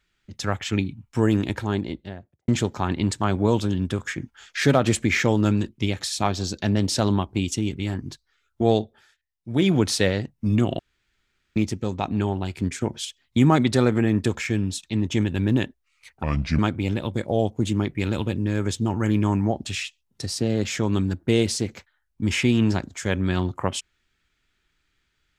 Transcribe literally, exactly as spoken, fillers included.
to actually bring a client, a potential client into my world and induction? Should I just be showing them the exercises and then selling my P T at the end? Well, we would say no. You need to build that know, like, and trust. You might be delivering inductions in the gym at the minute. And you might be a little bit awkward. You might be a little bit nervous, not really knowing what to sh- to say, showing them the basic machines like the treadmill, cross.